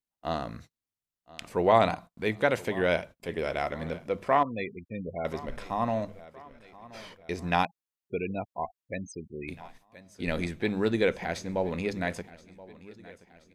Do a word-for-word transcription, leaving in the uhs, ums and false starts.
um, for a while, and I, they've got to figure out figure that out. I mean, the, the problem they, they tend to have is McConnell is not good enough offensively. You know, he's been really good at passing the ball, but when he has nights like